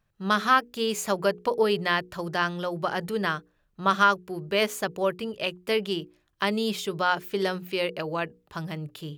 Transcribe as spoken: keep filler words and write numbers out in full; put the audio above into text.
ꯃꯍꯥꯛꯀꯤ ꯁꯧꯒꯠꯄ ꯑꯣꯏꯅ ꯊꯧꯗꯥꯡ ꯂꯧꯕ ꯑꯗꯨꯅ ꯃꯍꯥꯛꯄꯨ ꯕꯦꯁꯠ ꯁꯄꯣꯔꯇꯤꯡ ꯑꯦꯛꯇꯔꯒꯤ ꯑꯅꯤꯁꯨꯕ ꯐꯤꯜꯝꯐꯦꯌꯔ ꯑꯦꯋꯥꯔꯗ ꯐꯪꯍꯟꯈꯤ꯫